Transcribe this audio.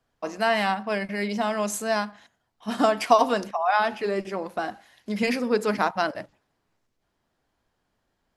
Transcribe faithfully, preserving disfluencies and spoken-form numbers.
炒鸡蛋呀，或者是鱼香肉丝呀，炒粉条呀之类这种饭。你平时都会做啥饭嘞？